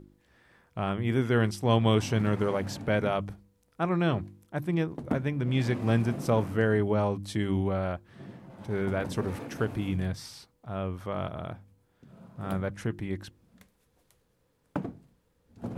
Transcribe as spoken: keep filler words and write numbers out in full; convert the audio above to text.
Um, either they're in slow motion or they're like sped up. I don't know. I think it. I think the music lends itself very well to uh, to that sort of trippiness of uh, uh, that trippy. Exp-